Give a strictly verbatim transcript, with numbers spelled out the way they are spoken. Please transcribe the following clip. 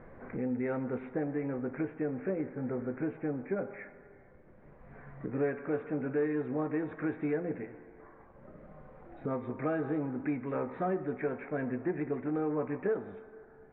in the understanding of the Christian faith and of the Christian church. The great question today is, what is Christianity? It's not surprising that people outside the church find it difficult to know what it is.